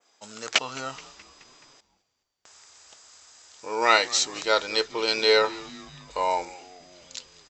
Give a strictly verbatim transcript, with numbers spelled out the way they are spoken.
Nipple here. Alright, so we got a nipple in there. Um,